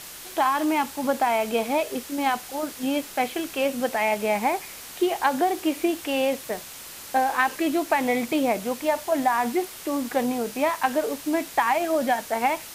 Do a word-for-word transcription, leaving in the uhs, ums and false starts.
star में आपको बताया गया है, इसमें आपको ये स्पेशल केस बताया गया है कि अगर किसी केस आपकी जो पेनल्टी है, जो कि आपको लार्जेस्ट चूज़ करनी होती है, अगर उसमें टाई हो जाता है